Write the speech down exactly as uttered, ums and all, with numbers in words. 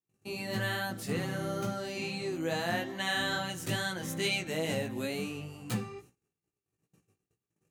Then I'll tell you right now, it's gonna stay that way.